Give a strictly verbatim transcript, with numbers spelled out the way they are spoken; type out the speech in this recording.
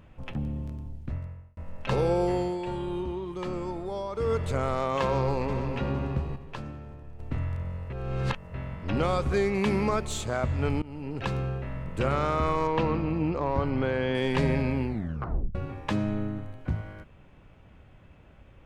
Old water town, nothing much happening down on Main.